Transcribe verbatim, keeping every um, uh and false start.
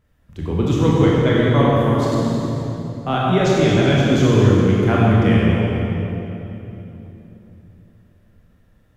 To go, but just real quick, back to your problem first. Uh, E S P N, I mentioned this earlier in the week, Calvin McDaniel.